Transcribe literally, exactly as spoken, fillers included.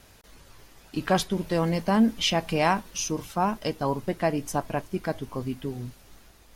Ikasturte honetan xakea, surfa eta urpekaritza praktikatuko ditugu.